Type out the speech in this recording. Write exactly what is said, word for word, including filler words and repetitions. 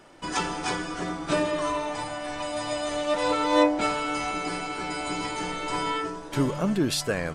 To understand